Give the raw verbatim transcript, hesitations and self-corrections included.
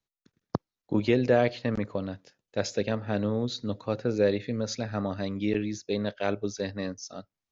گوگل درک نمیکند دست کم هنوز نکات ظریفی مثل هماهنگی ریز بین قلب و ذهن انسان